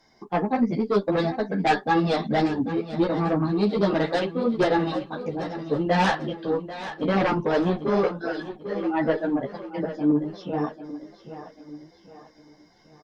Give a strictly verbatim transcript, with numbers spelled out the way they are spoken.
Karena kan di sini juga kebanyakan pendatang ya, dan di rumah-rumahnya juga mereka itu jarang yang pakai bahasa Sunda gitu. Jadi orang tuanya tuh mengajarkan mereka pakai bahasa Indonesia.